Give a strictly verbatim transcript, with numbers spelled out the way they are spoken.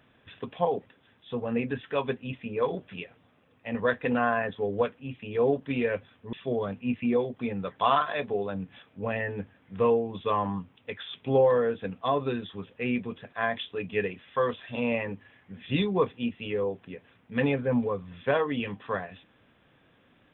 It's the Pope. So when they discovered Ethiopia and recognized, well, what Ethiopia for and Ethiopia in the Bible, and when those um, explorers and others was able to actually get a first-hand view of Ethiopia, many of them were very impressed.